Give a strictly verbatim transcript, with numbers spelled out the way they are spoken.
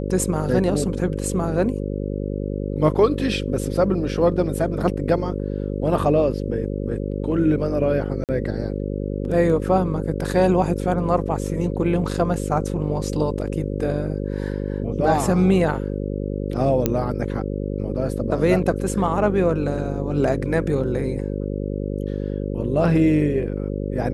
تسمع اغاني اصلا؟ بتحب تسمع اغاني؟ ما كنتش، بس بسبب المشوار ده من ساعه ما دخلت الجامعه وانا خلاص بقيت بقيت كل ما انا رايح وانا راجع يعني. ايوه فاهمك. تخيل واحد فعلا اربع سنين كل يوم خمس ساعات في المواصلات، اكيد آه، بقى موضوع سميع. اه والله عندك حق، الموضوع طب يستبقى ايه، لا. انت بتسمع عربي ولا ولا اجنبي ولا ايه؟ والله يعني